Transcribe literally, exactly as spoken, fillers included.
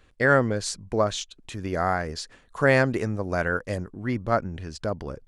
Aramis blushed to the eyes, crammed in the letter, and rebuttoned his doublet.